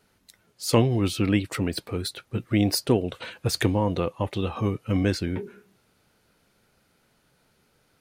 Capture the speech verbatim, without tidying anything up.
Song was relieved from his post but reinstalled as commander after the Ho-Umezu.